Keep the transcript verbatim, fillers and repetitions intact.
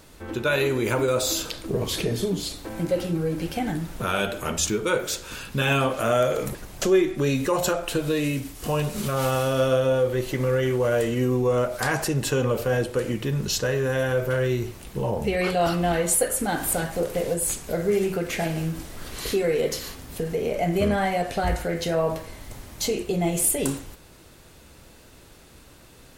Today we have with us Ross Kessels and Vicky Marie Buchanan. And I'm Stuart Burks. Now, uh, we we got up to the point, uh, Vicky Marie, where you were at Internal Affairs, but you didn't stay there very long. Very long, no. Six months. I thought that was a really good training period for there. And then mm. I applied for a job to N A C.